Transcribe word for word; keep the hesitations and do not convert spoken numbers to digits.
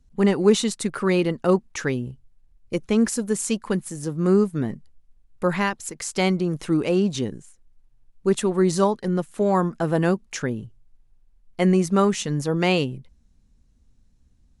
When it wishes to create an oak tree, it thinks of the sequences of movement, perhaps extending through ages, which will result in the form of an oak tree, and these motions are made.